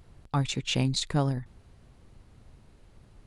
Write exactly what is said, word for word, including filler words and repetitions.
Archer changed color.